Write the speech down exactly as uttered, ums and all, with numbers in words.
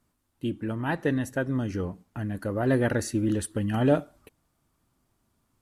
Diplomat en Estat Major, en acabar la Guerra Civil espanyola,